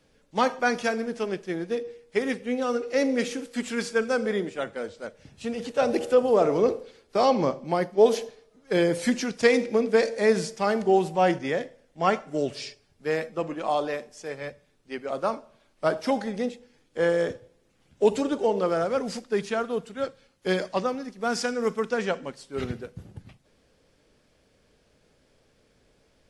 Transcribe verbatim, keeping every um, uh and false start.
Mark, ben kendimi tanıttığımda de herif dünyanın en meşhur fütüristlerinden biriymiş arkadaşlar. Şimdi iki tane de kitabı var bunun. Tamam mı? Mike Walsh, e, Futuretainment ve As Time Goes By diye. Mike Walsh ve W A L S H diye bir adam. Yani çok ilginç. E, oturduk onunla beraber. Ufuk da içeride oturuyor. E, adam dedi ki ben seninle röportaj yapmak istiyorum dedi.